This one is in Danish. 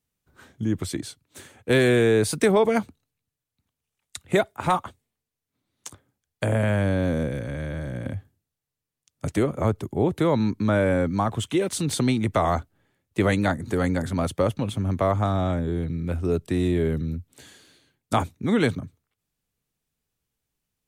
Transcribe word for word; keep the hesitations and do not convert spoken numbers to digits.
Lige præcis. Øh, så det håber jeg. Her har... Øh, og det var, og det var Markus Gertsen, som egentlig bare... Det var ikke engang, det var ikke engang så meget spørgsmål, som han bare har... Øh, hvad hedder det... Øh, nå, nu kan vi læse den.